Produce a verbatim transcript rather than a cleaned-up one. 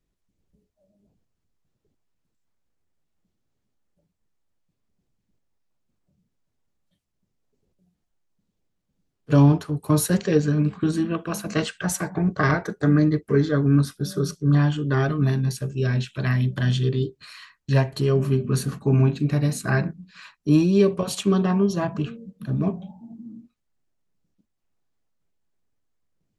Pronto, com certeza. Inclusive, eu posso até te passar contato também depois de algumas pessoas que me ajudaram, né, nessa viagem para ir para Jeri, já que eu vi que você ficou muito interessado. E eu posso te mandar no Zap, tá bom?